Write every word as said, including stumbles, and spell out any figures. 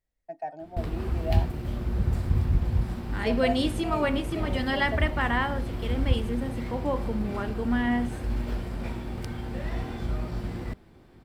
la carne molida. Ay, buenísimo, buenísimo. Yo no la he preparado. Si quieres me dices así como, como algo más